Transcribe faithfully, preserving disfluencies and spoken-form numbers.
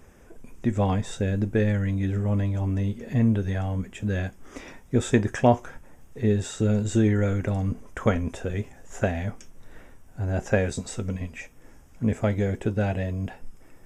device there, the bearing is running on the end of the armature there. You'll see the clock is uh, zeroed on twenty thou, and they're thousandths of an inch. And if I go to that end,